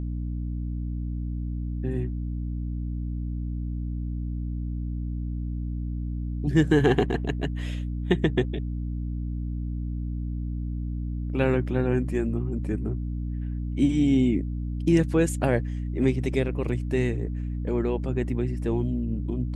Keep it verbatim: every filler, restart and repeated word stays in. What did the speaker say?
Sí. Claro, claro, entiendo, entiendo. Y, y después, a ver, me dijiste que recorriste Europa, ¿qué tipo hiciste un, un